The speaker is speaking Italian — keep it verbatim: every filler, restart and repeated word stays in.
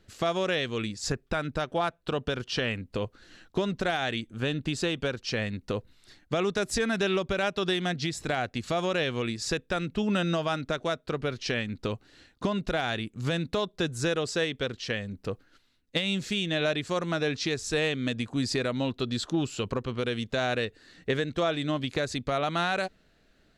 favorevoli settantaquattro per cento, contrari ventisei per cento. Valutazione dell'operato dei magistrati, favorevoli settantuno virgola novantaquattro per cento, contrari ventotto virgola zero sei per cento. E infine la riforma del C S M, di cui si era molto discusso proprio per evitare eventuali nuovi casi Palamara.